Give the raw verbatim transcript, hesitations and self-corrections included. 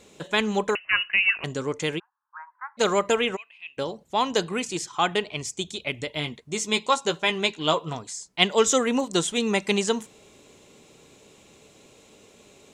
The fan motor and the rotary. The rotary rod handle, found the grease is hardened and sticky at the end. This may cause the fan make loud noise. And also remove the swing mechanism.